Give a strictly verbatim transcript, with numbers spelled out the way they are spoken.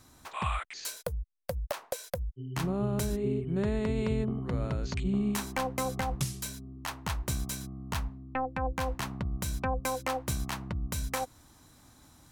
Fox. My name Rusky.